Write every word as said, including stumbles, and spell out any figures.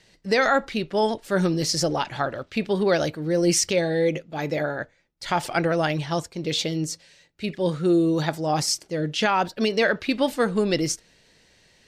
There are people for whom this is a lot harder. People who are like really scared by their tough underlying health conditions, people who have lost their jobs. I mean, there are people for whom it is